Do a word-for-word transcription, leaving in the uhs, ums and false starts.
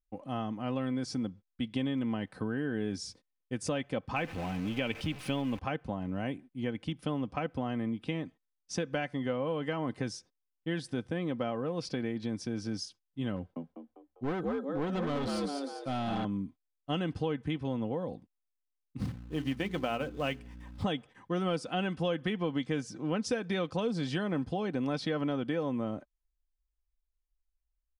um, I learned this in the beginning of my career, is it's like a pipeline. You got to keep filling the pipeline, right? You got to keep filling the pipeline, and you can't sit back and go, oh, I got one. Because here's the thing about real estate agents is, is you know, we're, we're, we're the most um, unemployed people in the world. If you think about it, like, like we're the most unemployed people, because once that deal closes, you're unemployed unless you have another deal in the